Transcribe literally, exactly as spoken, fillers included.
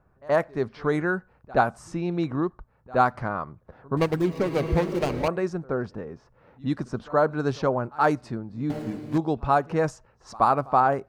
active trader dot c m e group dot com. Remember, new shows are posted on Mondays and Thursdays. You can subscribe to the show on iTunes, YouTube, Google Podcasts, Spotify,